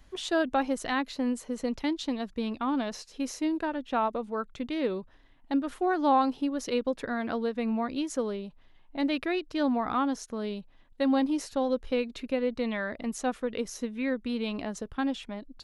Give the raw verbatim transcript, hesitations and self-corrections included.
showed by his actions his intention of being honest, he soon got a job of work to do, and before long he was able to earn a living more easily, and a great deal more honestly, than when he stole a pig to get a dinner and suffered a severe beating as a punishment.